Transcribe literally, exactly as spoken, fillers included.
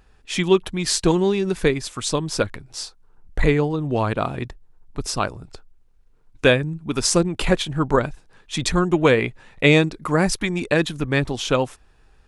She looked me stonily in the face for some seconds, pale and wide-eyed, but silent. Then, with a sudden catch in her breath, she turned away and, grasping the edge of the mantel shelf,